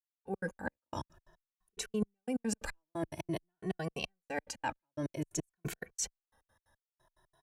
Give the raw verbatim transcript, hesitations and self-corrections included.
org article. Between knowing there's a problem and not knowing the answer to that problem is discomfort.